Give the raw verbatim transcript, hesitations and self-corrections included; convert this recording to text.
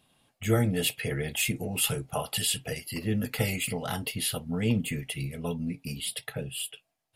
During this period she also participated in occasional anti-submarine duty along the East Coast.